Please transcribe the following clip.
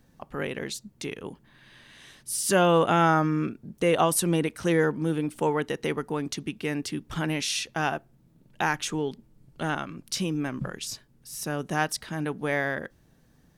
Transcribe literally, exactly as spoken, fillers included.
operators do. So um, they also made it clear moving forward that they were going to begin to punish uh, actual um, team members. So that's kind of where